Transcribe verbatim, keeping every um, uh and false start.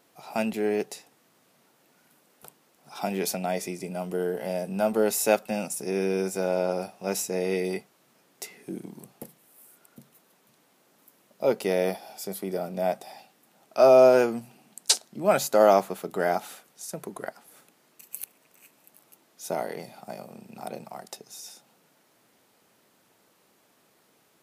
one hundred. one hundred is a nice easy number, and number acceptance is uh, let's say two. Okay, since we done that, uh, you want to start off with a graph, simple graph. Sorry, I am not an artist.